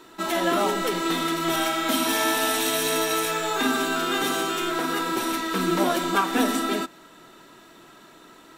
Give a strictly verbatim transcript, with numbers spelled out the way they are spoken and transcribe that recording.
Mooi mag